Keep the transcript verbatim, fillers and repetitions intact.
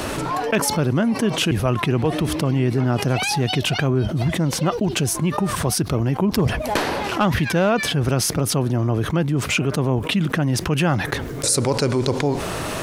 Eksperymenty czy walki robotów to nie jedyne atrakcje, jakie czekały w weekend na uczestników Fosy Pełnej Kultury. Amfiteatr wraz z pracownią Nowych Mediów przygotował kilka niespodzianek. W sobotę był to po